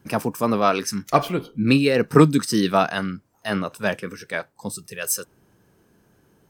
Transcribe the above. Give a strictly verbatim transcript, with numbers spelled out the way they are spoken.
kan fortfarande vara liksom absolut mer produktiva än, än att verkligen försöka koncentrera sig.